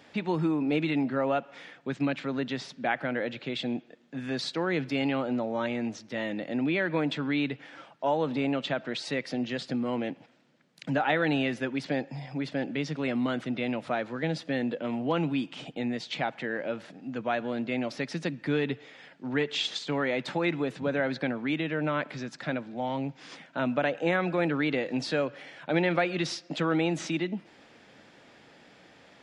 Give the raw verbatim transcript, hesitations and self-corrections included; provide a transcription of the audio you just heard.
People who maybe didn't grow up with much religious background or education, the story of Daniel in the lion's den. And we are going to read all of Daniel chapter six in just a moment. The irony is that we spent we spent basically a month in Daniel five. We're going to spend um, one week in this chapter of the Bible in Daniel six. It's a good, rich story. I toyed with whether I was going to read it or not because it's kind of long, um, but I am going to read it. And so I'm going to invite you to, to remain seated.